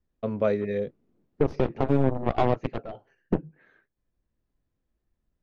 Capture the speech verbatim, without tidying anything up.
販売で。確かに食べ物の合わせ方。